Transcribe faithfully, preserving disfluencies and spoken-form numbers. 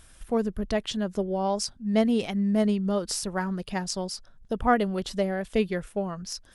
For the protection of the walls, many and many moats surround the castles, the part in which they are a figure forms.